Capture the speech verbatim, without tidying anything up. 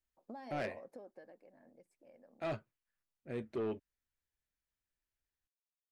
前を通っただけなんですけれども。あ、えっと、